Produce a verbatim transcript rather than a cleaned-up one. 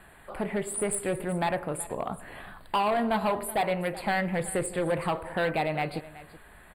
put her sister through medical school, all in the hopes that in return her sister would help her get an education.